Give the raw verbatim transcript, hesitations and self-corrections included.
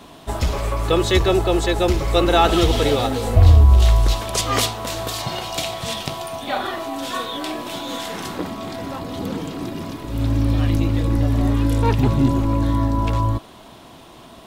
कम से कम कम से कम पंद्रह आदमी का परिवार है।